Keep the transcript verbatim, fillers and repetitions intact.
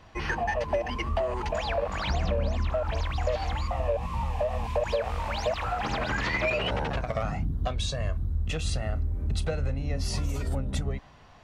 Hi, I'm Sam. Just Sam. It's better than E S C eight one two eight.